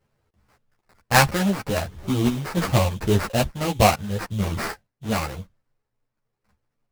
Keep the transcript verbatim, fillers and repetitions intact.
After his death, he leaves his home to his ethnobotanist niece, Yanni.